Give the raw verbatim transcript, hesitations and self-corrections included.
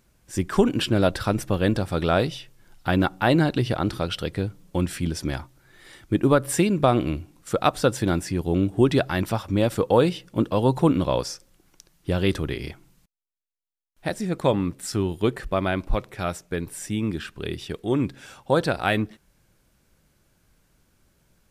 sekundenschneller transparenter Vergleich, eine einheitliche Antragsstrecke und vieles mehr. Mit über zehn Banken für Absatzfinanzierungen holt ihr einfach mehr für euch und eure Kunden raus. Jareto punkt de. Herzlich willkommen zurück bei meinem Podcast Benzingespräche und heute ein